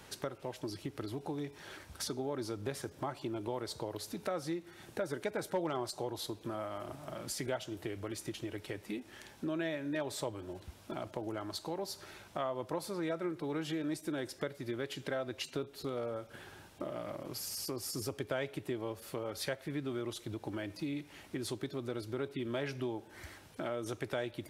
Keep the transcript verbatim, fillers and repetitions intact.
експерт точно за хиперзвукови, се говори за десет махи нагоре скорости. Тази, тази ракета е с по-голяма скорост от на сегашните балистични ракети, но не, не особено по-голяма скорост. А, въпросът за ядреното оръжие, наистина експертите вече трябва да четат а, а, с, с запитайките в а, всякакви видове руски документи и да се опитват да разберат и между а, запитайките